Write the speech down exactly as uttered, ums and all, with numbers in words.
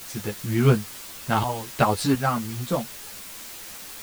子的舆论，然后导致让民众